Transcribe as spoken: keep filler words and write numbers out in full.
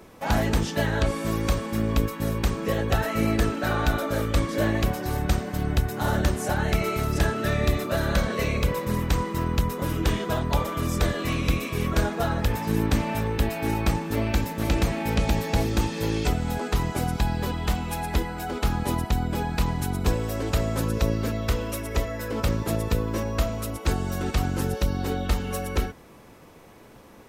Ein Stern, der deinen Namen trägt, alle Zeiten überlebt und über unsere Liebe wacht.